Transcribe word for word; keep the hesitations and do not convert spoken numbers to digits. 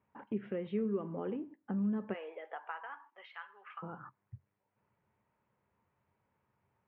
i fregiu-lo amb oli en una paella tapada deixant-lo ofegar.